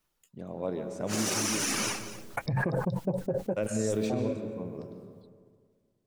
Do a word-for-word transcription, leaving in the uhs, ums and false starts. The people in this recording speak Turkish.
Ya var ya sen bu işi biliyorsun. Senle yarışılmaz bu konuda.